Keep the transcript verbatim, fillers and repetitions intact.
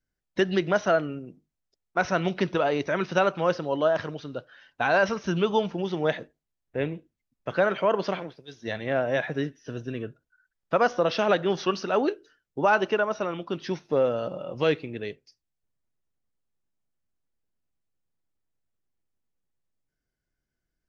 تدمج مثلا، مثلا ممكن تبقى يتعمل في ثلاث مواسم والله اخر موسم ده، على اساس تدمجهم في موسم واحد. فاهمني؟ فكان الحوار بصراحه مستفز يعني، هي هي الحته دي بتستفزني جدا. فبس ترشح لك جيم اوف ثرونز الاول، وبعد كده مثلا ممكن تشوف فايكنج ديت.